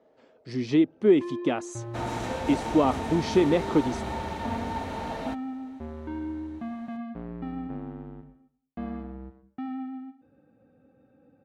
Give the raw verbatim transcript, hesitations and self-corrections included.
Jugé peu efficace. Espoir bouché mercredi soir.